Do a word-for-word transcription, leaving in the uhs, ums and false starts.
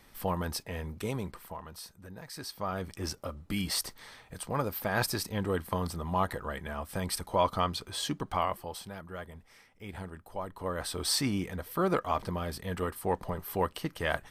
performance and gaming performance, the Nexus five is a beast. It's one of the fastest Android phones in the market right now, thanks to Qualcomm's super powerful Snapdragon eight hundred quad-core S O C and a further optimized Android four point four KitKat